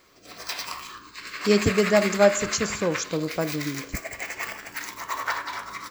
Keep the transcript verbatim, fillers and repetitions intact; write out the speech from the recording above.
Я тебе дам двадцать часов, чтобы подумать.